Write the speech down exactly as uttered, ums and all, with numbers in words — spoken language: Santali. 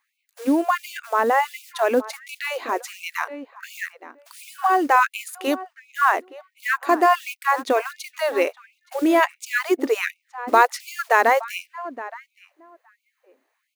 নিউম্যানের মালায়ালাম চলচ্চিত্রটাই হাজিরেরা ᱠᱩᱭᱩᱢᱟᱞ ᱫᱟ ᱮᱥᱠᱮᱯ ᱟᱨ ᱨᱟᱠᱷᱟᱫᱟᱨ ᱞᱮᱠᱟᱱ ᱪᱚᱞᱚᱛᱪᱤᱛᱟᱹᱨ ᱨᱮ ᱩᱱᱤᱭᱟᱜ ᱪᱟᱹᱨᱤᱛ ᱨᱮᱭᱟᱜ ᱵᱟᱪᱷᱱᱟᱣ ᱫᱟᱨᱟᱭᱛᱮ